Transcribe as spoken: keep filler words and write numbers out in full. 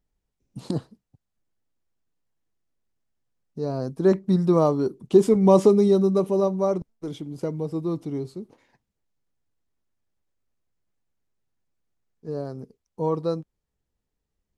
Ya direkt bildim abi. Kesin masanın yanında falan vardır şimdi. Sen masada oturuyorsun. Yani oradan